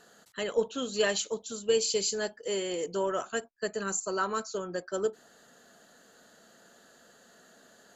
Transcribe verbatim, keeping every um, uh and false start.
hani otuz yaş, otuz beş yaşına e, doğru hakikaten hastalanmak zorunda kalıp